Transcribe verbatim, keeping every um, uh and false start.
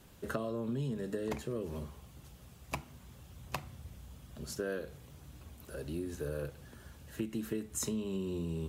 They call on me in the day of trouble. What's that? I'd use that. fifty fifteen.